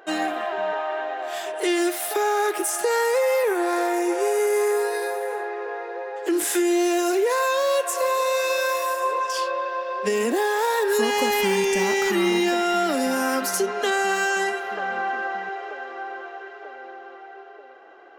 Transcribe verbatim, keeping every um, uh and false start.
If I could stay right here and feel your touch, then I'd lay in your arms tonight.